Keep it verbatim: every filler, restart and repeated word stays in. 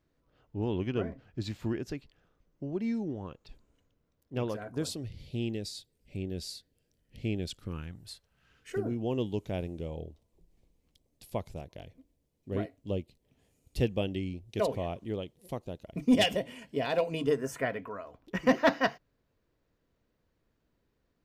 Whoa, look at right. him. Is he for real? It's like, well, what do you want? Now, exactly. look, there's some heinous, heinous, heinous crimes sure. that we want to look at and go, fuck that guy, right? right. Like Ted Bundy gets oh, caught. Yeah. You're like, fuck that guy. yeah, yeah. I don't need this guy to grow.